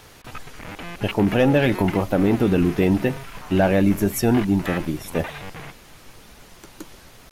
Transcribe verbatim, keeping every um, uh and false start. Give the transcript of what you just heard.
Per comprendere il comportamento dell'utente, la realizzazione di interviste.